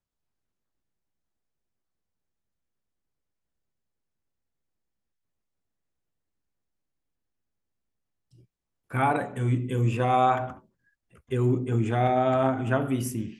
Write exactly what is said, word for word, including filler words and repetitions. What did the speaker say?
Cara, eu, eu já eu, eu já já vi, sim.